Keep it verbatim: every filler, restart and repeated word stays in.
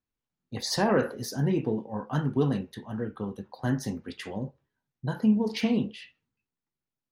If Saryth is unable or unwilling to undergo the cleansing ritual, nothing will change.